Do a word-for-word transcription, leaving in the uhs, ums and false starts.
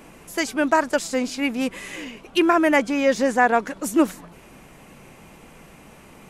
Jesteśmy bardzo szczęśliwi i mamy nadzieję, że za rok znów